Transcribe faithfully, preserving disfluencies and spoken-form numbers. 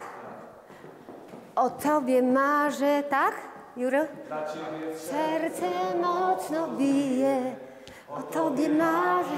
O tobie marzę, tak, Juro? Dla ciebie serce mocno bije, o tobie marzę.